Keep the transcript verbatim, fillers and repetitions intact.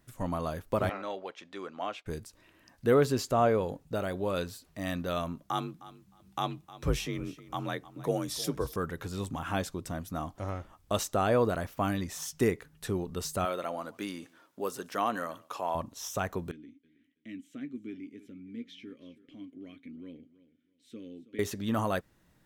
before in my life, but yeah. I know what you do in mosh pits. There was this style that I was, and um, I'm I'm I'm pushing. I'm like going super further because this was my high school times now. Uh-huh. A style that I finally stick to, the style that I want to be, was a genre called psychobilly. And psychobilly, it's a mixture of punk, rock, and roll. So basically, you know how like